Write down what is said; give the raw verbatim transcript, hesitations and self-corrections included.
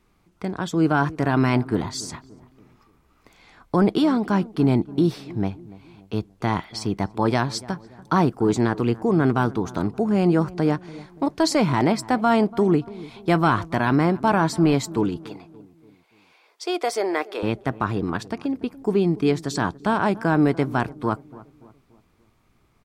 Sitten asui Vaahteramäen kylässä. On iankaikkinen ihme, että siitä pojasta aikuisena tuli kunnanvaltuuston puheenjohtaja, mutta se hänestä vain tuli ja Vaahteramäen paras mies tulikin. Siitä sen näkee, että pahimmastakin pikkuvintiöstä saattaa aikaa myöten varttua